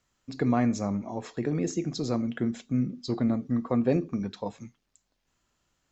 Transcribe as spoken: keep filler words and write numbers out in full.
und gemeinsam auf regelmäßigen Zusammenkünften, sogenannten Konventen, getroffen.